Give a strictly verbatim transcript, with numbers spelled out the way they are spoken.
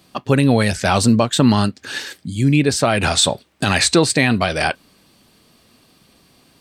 putting away a thousand bucks a month. You need a side hustle. And I still stand by that.